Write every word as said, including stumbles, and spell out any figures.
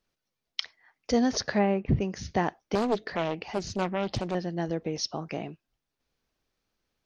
Dennis Craig thinks that David Craig has never attended another baseball game.